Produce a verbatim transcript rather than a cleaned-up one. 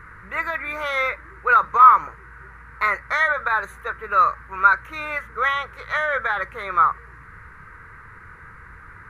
bigger than we had with Obama. And everybody stepped it up. From my kids, grandkids, everybody came out.